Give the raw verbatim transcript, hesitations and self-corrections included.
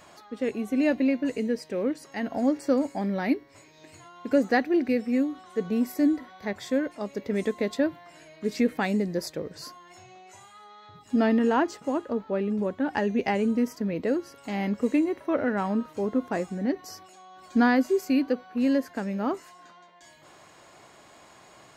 which are easily available in the stores and also online, because that will give you the decent texture of the tomato ketchup which you find in the stores. Now in a large pot of boiling water, I'll be adding these tomatoes and cooking it for around four to five minutes. Now as you see, the peel is coming off.